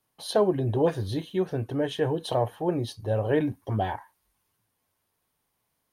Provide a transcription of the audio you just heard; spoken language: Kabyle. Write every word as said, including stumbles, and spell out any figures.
Ssawlen-d wat zik yiwet n tmacahut ɣef win yesderɣil ṭṭmeɛ.